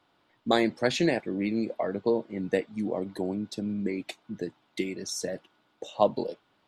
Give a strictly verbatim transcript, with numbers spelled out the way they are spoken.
My impression after reading the article is that you are going to make the dataset public.